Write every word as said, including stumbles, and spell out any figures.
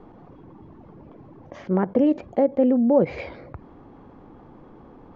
Смотреть — это любовь.